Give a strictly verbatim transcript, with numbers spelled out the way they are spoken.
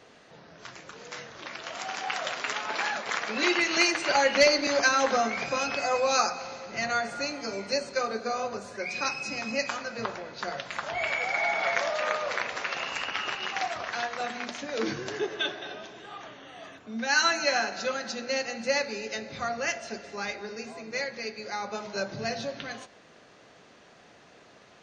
We released our debut album, Funk or Walk, and our single, Disco to Go, was the top ten hit on the Billboard charts. I love you too. Malia joined Jeanette and Debbie, and Parlette took flight, releasing their debut album, The Pleasure Princess.